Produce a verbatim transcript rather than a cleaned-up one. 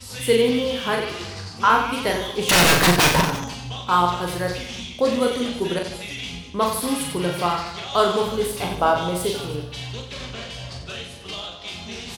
सेलिम ने हर आग की तरफ इशारा करता था। आप हजरत क़ुदवतुल कुबरा मखसूस खुलफा और मुखलिस अहबाब में से थे।